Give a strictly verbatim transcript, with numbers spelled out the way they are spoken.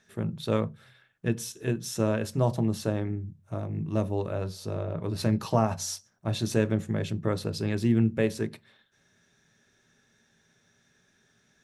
different. So it's it's uh, it's not on the same um, level as uh, or the same class, I should say, of information processing as even basic